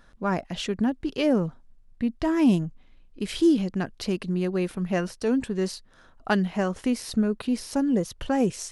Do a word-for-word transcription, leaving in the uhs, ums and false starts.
Why, I should not be ill, be dying, if he had not taken me away from Hellstone to this unhealthy, smoky, sunless place.